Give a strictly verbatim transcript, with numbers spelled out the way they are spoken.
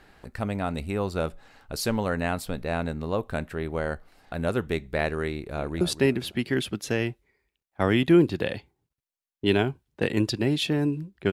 coming on the heels of a similar announcement down in the Lowcountry where another big battery... Uh, Most native speakers would say, how are you doing today? You know, the intonation goes